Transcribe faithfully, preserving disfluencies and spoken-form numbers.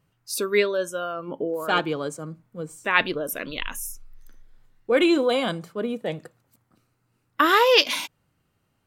surrealism or... Fabulism was... Fabulism, yes. Where do you land? What do you think? I...